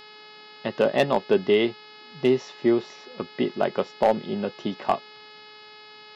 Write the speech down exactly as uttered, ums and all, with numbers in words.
At the end of the day this feels A bit like A storm in A teacup